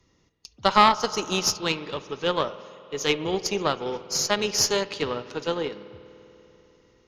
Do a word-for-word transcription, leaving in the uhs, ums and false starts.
The heart of the east wing of the villa is a multi-level, semicircular pavilion.